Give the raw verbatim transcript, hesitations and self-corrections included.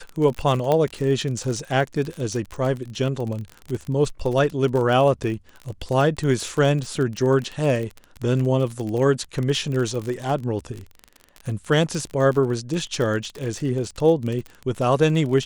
who upon all occasions has acted as a private gentleman with most polite liberality, applied to his friend Sir George Hay, then one of the Lords Commissioners of the Admiralty, and Francis Barber was discharged, as he has told me, without any wish